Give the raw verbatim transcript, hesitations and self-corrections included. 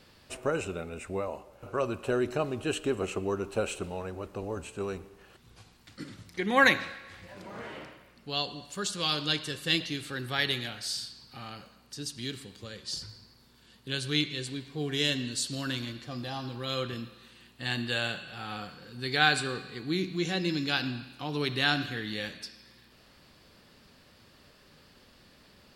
President as well. Brother Terry, come and just give us a word of testimony, what the Lord's doing. Good morning. Good morning. Well, first of all, I would like to thank you for inviting us uh, to this beautiful place. You know, as we as we pulled in this morning and come down the road, and and uh, uh, the guys are we we hadn't even gotten all the way down here yet.